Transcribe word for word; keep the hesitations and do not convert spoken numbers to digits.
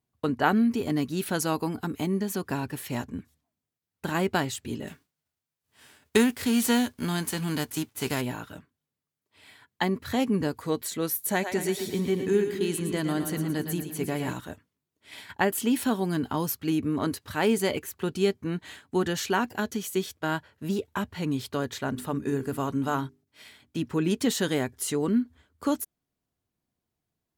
und dann die Energieversorgung am Ende sogar gefährden. Drei Beispiele. Ölkrise neunzehnhundertsiebziger Jahre. Ein prägender Kurzschluss zeigte sich in den Ölkrisen der neunzehnhundertsiebziger Jahre. Als Lieferungen ausblieben und Preise explodierten, wurde schlagartig sichtbar, wie abhängig Deutschland vom Öl geworden war. Die politische Reaktion? Kurz